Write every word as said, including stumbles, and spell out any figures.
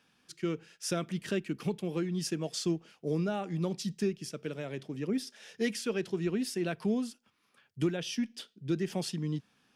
Parce que ça impliquerait que quand on réunit ces morceaux, on a une entité qui s'appellerait un rétrovirus, et que ce rétrovirus est la cause de la chute de défense immunitaire.